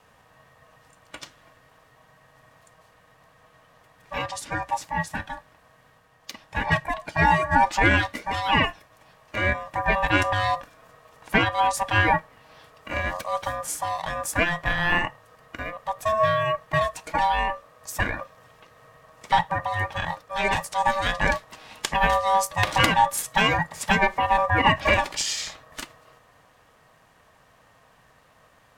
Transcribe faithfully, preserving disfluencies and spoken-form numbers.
I'll just hold this for a second. The liquid clay will change the light in the window five years ago. And you can see inside there. It's a new bit clay, so that will be okay. Now let's do the window. So I'll use the donut stick, stick it with a little pinch.